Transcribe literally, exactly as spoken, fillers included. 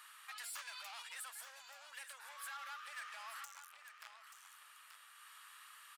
At the synagogue, it's a full moon, let the wolves out, I've been a dog.